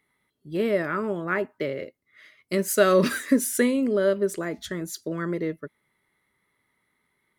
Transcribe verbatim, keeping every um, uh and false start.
Yeah, I don't like that. And so seeing love is like transformative.